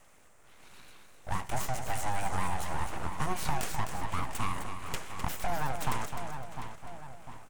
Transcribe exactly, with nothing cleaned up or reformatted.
But this is the Zoe Myers one. Let me show you something about town. Let's do a little town.